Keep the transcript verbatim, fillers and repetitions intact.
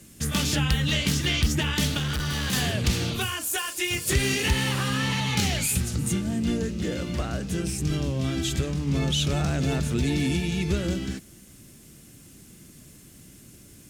Wahrscheinlich nicht einmal, was Attitüde heißt. Seine Gewalt ist nur ein stummer Schrei nach Liebe.